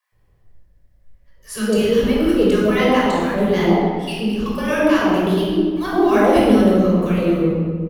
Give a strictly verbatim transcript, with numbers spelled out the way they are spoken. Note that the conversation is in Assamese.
জটিলভাৱে গঠিত কৰা কাঠৰ দোলাত শিল্পীসকলৰ কাম দেখি মই বৰ ধন্য অনুভৱ কৰিলোঁ।